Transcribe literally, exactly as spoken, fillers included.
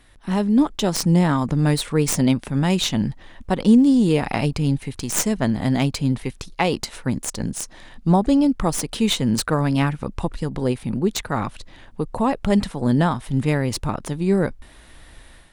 I have not just now the most recent information, but in the year eighteen fifty-seven and eighteen fifty-eight, for instance, mobbing and prosecutions growing out of a popular belief in witchcraft were quite plentiful enough in various parts of Europe.